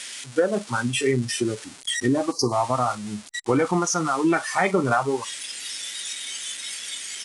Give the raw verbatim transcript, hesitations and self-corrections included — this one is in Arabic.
خد بالك ما عنديش اي مشكله فيه. اللعبه بتبقى عباره عن ايه؟ وليكن مثلا اقول لك حاجه ونلعبها